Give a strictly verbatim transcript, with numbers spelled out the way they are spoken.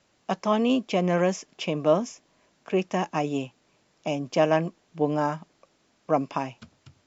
Attorney General's Chambers Kreta Ayer and Jalan Bunga Rampai